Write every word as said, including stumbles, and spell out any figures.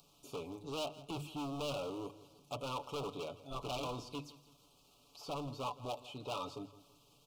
thing that if you know about Claudia, okay. because it sums up what she does, and